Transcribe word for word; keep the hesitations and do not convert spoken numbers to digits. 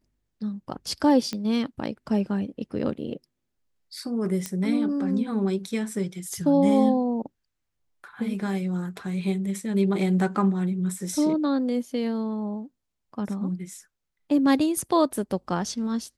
なんか近いしね、やっぱり海外行くより。そうですうーね。やっぱ日本ん、は行きやすいですよね。そう。で、海外は大変ですよね。今、円高もありますそうし。なんですよ。だから、そうです。え、マリンスポーツとかしまし